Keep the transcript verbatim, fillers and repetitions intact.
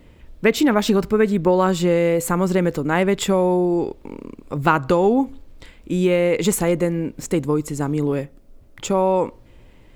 Väčšina vašich odpovedí bola, že samozrejme to najväčšou vadou je, že sa jeden z tej dvojice zamiluje. Čo